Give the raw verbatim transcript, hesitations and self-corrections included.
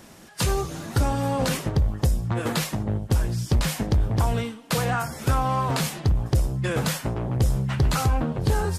Only way I know, yeah. I'm just